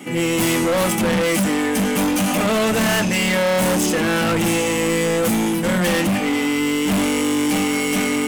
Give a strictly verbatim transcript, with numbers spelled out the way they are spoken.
He was made to know that the earth shall yield her increase.